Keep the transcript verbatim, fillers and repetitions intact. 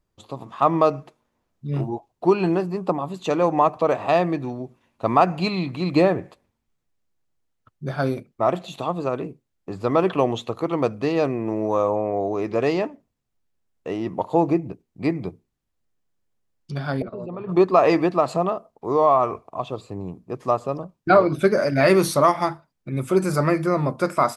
مصطفى محمد، مم. وكل الناس دي انت ما حافظتش عليها، ومعاك طارق حامد، وكان معاك جيل جيل جامد، دي حقيقة. ما عرفتش تحافظ عليه. الزمالك لو مستقر ماديا و... واداريا يبقى قوي جدا جدا. دي حقيقة الزمالك والله. بيطلع ايه؟ بيطلع سنه ويقع عشر سنين، يطلع سنه لا، ويقع. الفكرة اللعيب الصراحة ان فرقة الزمالك دي لما بتطلع